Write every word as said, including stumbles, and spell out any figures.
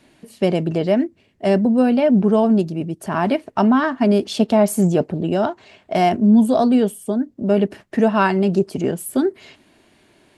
verebilirim. E, bu böyle brownie gibi bir tarif ama hani şekersiz yapılıyor. E, muzu alıyorsun, böyle pü- püre haline getiriyorsun.